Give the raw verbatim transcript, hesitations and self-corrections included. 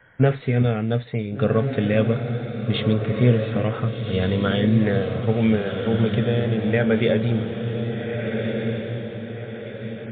نفسي انا عن نفسي جربت اللعبة مش من كتير الصراحة، يعني مع ان رغم رغم كده يعني اللعبة دي قديمة.